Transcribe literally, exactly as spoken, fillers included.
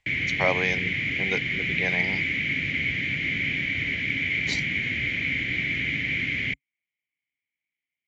It's probably in, in, the, in the beginning.